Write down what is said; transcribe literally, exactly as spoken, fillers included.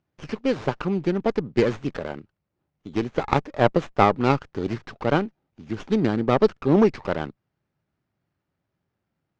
ژٕ چھُکھ مےٚ زخم دِنہٕ پتہٕ بے عزتی کران ییٚلہِ ژٕ اتھ ایپس تابناک تعریف چھُکھ کران یُس نہٕ میانہِ باپتھ کٲمٕے چھُ کران